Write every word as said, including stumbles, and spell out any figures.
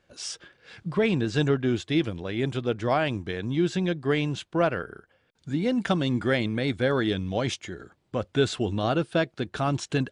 Grain is introduced evenly into the drying bin using a grain spreader. The incoming grain may vary in moisture, but this will not affect the constant